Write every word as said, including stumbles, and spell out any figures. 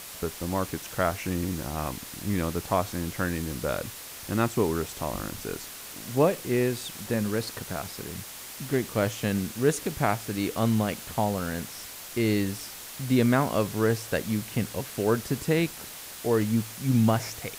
that the market's crashing, um, you know, the tossing and turning in bed. And that's what risk tolerance is. What is then risk capacity? Great question. Risk capacity, unlike tolerance, is the amount of risk that you can afford to take or you, you must take.